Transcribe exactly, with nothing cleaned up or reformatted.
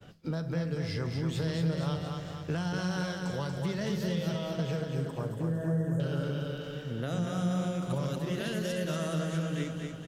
Ma belle, je vous aime, la, la croix de Villers est là, je crois que la croix de Villers est là.